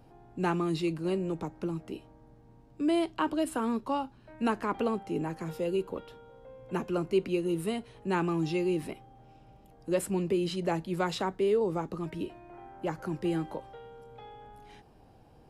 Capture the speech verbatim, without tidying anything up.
n'a mangé graine non pas planté. Mais après ça encore, n'a qu'à planter, n'a qu'à faire récolte. N'a planté pied revin, n'a mangé revin. Reste mon pays Jida qui va chaper ou va prendre pied. Y a campé encore.